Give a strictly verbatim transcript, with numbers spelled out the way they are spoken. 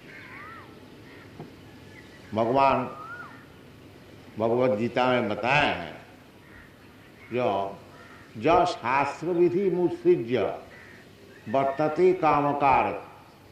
भगवान भगवद गीता में बताया है, जो जो शास्त्र विधि मुत्सृज्य वर्तते कामकार